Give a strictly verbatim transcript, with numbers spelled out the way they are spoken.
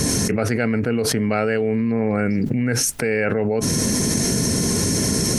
y básicamente los invade uno en un este robot